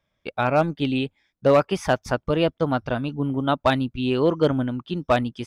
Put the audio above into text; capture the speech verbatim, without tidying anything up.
आराम के लिए दवा के साथ साथ पर्याप्त मात्रा में गुनगुना पानी पिए और गर्म नमकीन पानी के